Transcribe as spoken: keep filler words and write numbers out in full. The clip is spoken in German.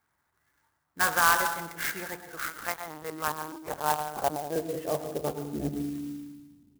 Nasale sind schwierig zu sprechen, wenn man gerade rhythmisch aufgewachsen ist.